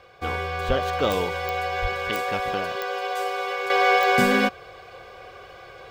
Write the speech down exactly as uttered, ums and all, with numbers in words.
No. So let's go. I think after that.